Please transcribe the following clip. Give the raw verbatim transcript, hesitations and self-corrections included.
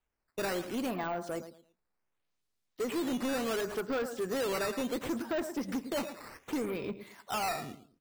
what I was eating, I was like, this isn't doing what it's supposed to do, what I think it's supposed to do to me. Um,